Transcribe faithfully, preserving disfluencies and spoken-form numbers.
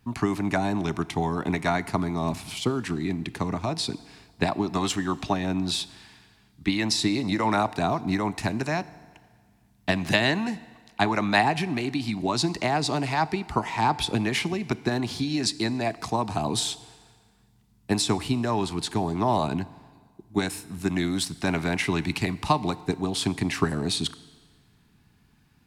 proven guy in Libertor and a guy coming off surgery in Dakota Hudson. That was, those were your plans B and C, and you don't opt out and you don't tend to that. And then I would imagine maybe he wasn't as unhappy, perhaps initially, but then he is in that clubhouse, and so he knows what's going on with the news that then eventually became public that Wilson Contreras is